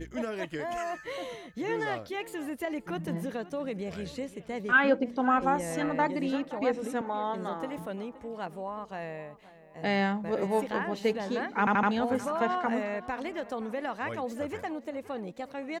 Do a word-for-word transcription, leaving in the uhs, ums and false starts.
Une heure et quelques. Il y a une heure et quelques. Si vous étiez à l'écoute du retour, eh bien, Régis était avec ah, nous. Ah, eu tenho que tomar a vacina da gripe essa semana. Ils ont téléphoné pour avoir... Euh, É, ben, eu, vou, tirage, eu vou ter que... Amanhã vai ficar muito... Euh, parler de ton nouvel oracle. Oui, on vous invite à nous téléphoner. quatre un huit